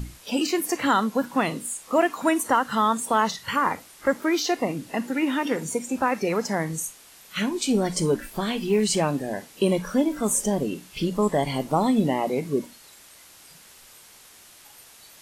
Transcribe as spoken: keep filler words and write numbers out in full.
Vacations to come with Quince. Go to quince.com slash pack for free shipping and three hundred sixty-five day returns. How would you like to look five years younger? In a clinical study, people that had volume added with